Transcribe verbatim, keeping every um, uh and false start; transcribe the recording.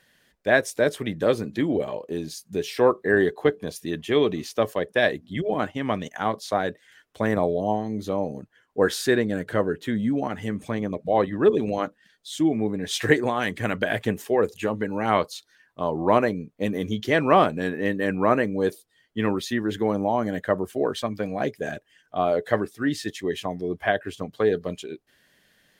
That's that's what he doesn't do well, is the short area quickness, the agility, stuff like that. You want him on the outside playing a long zone or sitting in a cover two. You want him playing in the ball. You really want Sewell moving a straight line, kind of back and forth, jumping routes, uh, running, and, and he can run and, and and running with, you know, receivers going long in a cover four, something like that, uh, a cover three situation, although the Packers don't play a bunch of